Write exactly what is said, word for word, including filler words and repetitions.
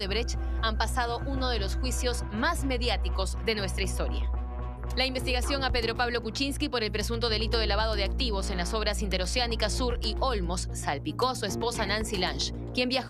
Odebrecht han pasado uno de los juicios más mediáticos de nuestra historia. La investigación a Pedro Pablo Kuczynski por el presunto delito de lavado de activos en las obras Interoceánica Sur y Olmos salpicó a su esposa Nancy Lange, quien viajó